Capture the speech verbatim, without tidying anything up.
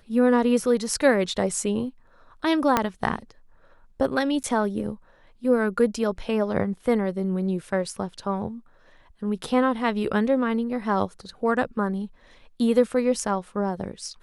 You are not easily discouraged, I see. I am glad of that. But let me tell you, you are a good deal paler and thinner than when you first left home, and we cannot have you undermining your health to hoard up money, either for yourself or others.